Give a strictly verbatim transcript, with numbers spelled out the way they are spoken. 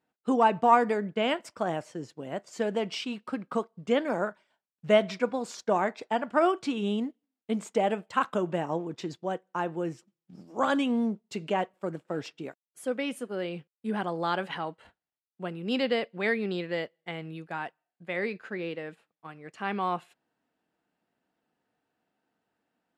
who I bartered dance classes with so that she could cook dinner, vegetable, starch, and a protein instead of Taco Bell, which is what I was running to get for the first year. So basically, you had a lot of help when you needed it, where you needed it, and you got very creative on your time off.